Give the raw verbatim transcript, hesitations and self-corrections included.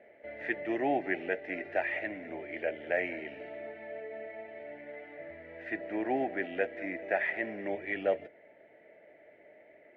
في الدروب التي تحن إلى الليل، في الدروب التي تحن إلى